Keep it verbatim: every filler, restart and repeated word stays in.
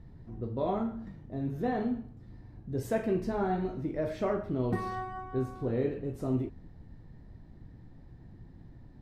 the bar, and then the second time the F sharp note is played, it's on the